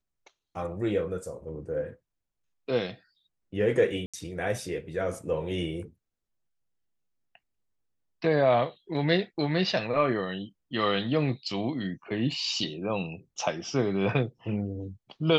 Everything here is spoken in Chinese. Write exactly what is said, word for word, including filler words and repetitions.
Unreal 那种，对不对？对，有一个引擎来写比较容易。对啊，我没我没想到有人有人用主语可以写这种彩色的嗯乐